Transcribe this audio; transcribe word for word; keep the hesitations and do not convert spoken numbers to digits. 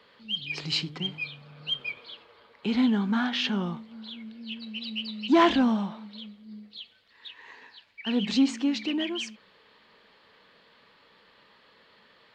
Slyšíte? Ireno, Mášo, Jaro. Ale břízky ještě nerozpadaly.